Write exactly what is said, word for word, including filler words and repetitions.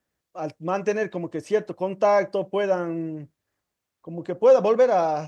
al mantener como que cierto contacto, puedan, como que pueda volver a,